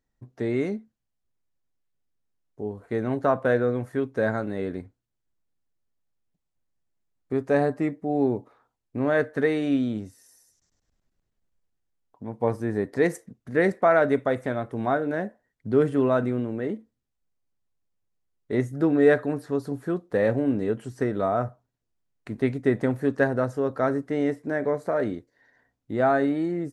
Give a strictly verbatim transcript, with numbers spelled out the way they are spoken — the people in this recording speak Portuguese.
T, porque não tá pegando um fio terra nele. Fio terra é tipo, não é três, como eu posso dizer? Três, três paradinhas pra enfiar na tomada, né? Dois do lado e um no meio. Esse do meio é como se fosse um fio terra, um neutro, sei lá. Que tem que ter, tem um fio terra da sua casa e tem esse negócio aí. E aí,